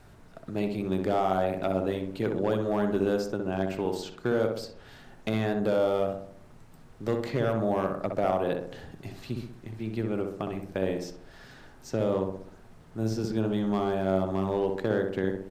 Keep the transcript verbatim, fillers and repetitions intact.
making the guy. Uh, they get way more into this than the actual scripts, and uh, they'll care more about it if you if you give it a funny face. So this is going to be my uh, my little character.